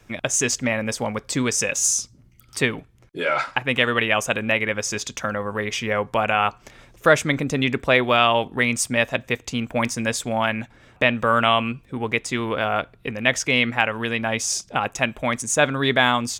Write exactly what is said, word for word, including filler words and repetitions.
assist man in this one with two assists. Two. Yeah. I think everybody else had a negative assist to turnover ratio, but uh, freshmen continued to play well. Rain Smith had fifteen points in this one. Ben Burnham, who we'll get to uh, in the next game, had a really nice uh, ten points and seven rebounds.